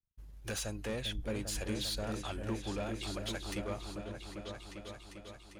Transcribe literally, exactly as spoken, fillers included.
Descendeix per inserir-se en l'úvula i quan s'activa